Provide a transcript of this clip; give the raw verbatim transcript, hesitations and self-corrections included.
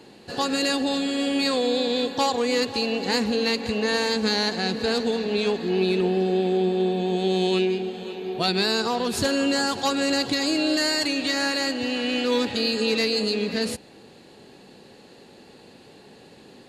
قبلهم من قرية أهلكناها أفهم يؤمنون وما أرسلنا قبلك إلا رجالا نوحي إليهم فاستمعوا